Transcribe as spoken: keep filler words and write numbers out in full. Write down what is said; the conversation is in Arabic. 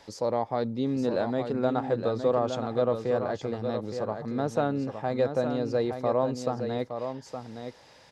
بصراحة دي من الأماكن اللي أنا أحب أزورها عشان أجرب فيها الأكل هناك. بصراحة مثلا حاجة تانية زي فرنسا هناك،